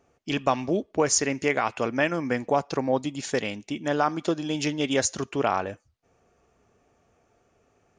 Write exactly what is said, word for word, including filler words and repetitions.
Il bambù può essere impiegato almeno in ben quattro modi differenti nell'ambito dell'ingegneria strutturale.